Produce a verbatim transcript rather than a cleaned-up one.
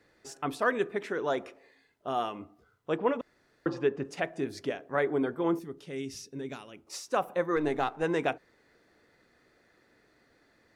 I'm starting to picture it like, um, like one of the words that detectives get, right? When they're going through a case and they got like stuff everywhere and they got, then they got